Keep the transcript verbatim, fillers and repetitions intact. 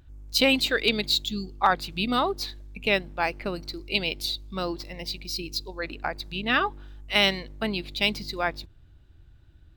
Change your image to R G B mode, again by going to image mode, and as you can see it's already R G B now. And when you've changed it to R G B,